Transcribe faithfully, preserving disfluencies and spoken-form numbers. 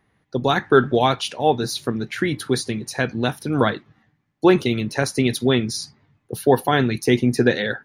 The blackbird watched all this from the tree, twisting its head left and right, blinking and testing its wings, before finally taking to the air.